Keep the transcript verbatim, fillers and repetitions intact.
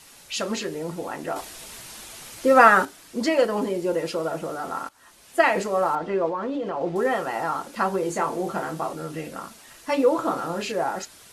什么是领土完整，对吧？你这个东西就得说道说道了。再说了，这个王毅呢，我不认为啊他会向乌克兰保证这个，他有可能是